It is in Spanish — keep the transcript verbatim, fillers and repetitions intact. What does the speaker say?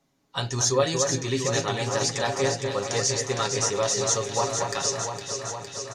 Ante usuarios que utilicen herramientas cracker de cualquier sistema que se base en software fracasa.